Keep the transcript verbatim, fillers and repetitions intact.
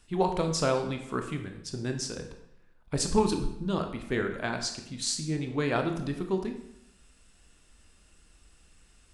He walked on silently for a few minutes and then said, "I suppose it would not be fair to ask if you see any way out of the difficulty?"